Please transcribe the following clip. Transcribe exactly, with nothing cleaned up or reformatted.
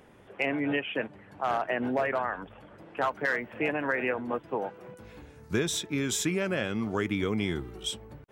ammunition, uh, and light arms. Cal Perry, C N N Radio, Mosul. This is C N N Radio News.